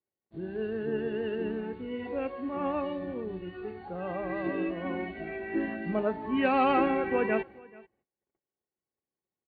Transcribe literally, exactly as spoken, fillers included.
Malaysia,